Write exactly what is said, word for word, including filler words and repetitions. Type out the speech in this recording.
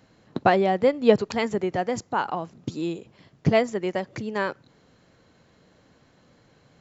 But yeah, then you have to cleanse the data. That's part of B A. Cleanse the data, clean up.